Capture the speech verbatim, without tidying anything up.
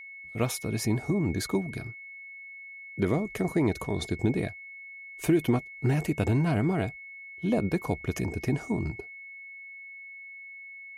rastade sin hund i skogen. Det var kanske inget konstigt med det, förutom att när jag tittade närmare ledde kopplet inte till en hund.